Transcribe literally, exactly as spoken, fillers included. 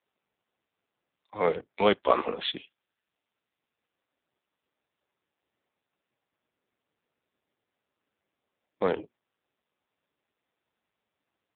はい。ワイパーの話。はい。